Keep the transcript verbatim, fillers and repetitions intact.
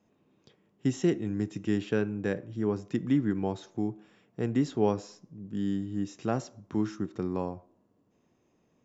he said in mitigation that he was deeply remorseful and this was be his last brush with the law